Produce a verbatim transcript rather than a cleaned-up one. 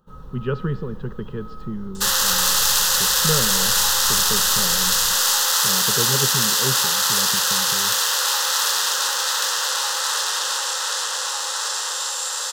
We just recently took the kids to uh, the snow for the first time, uh, but they've never seen the ocean, so that'd be fun too.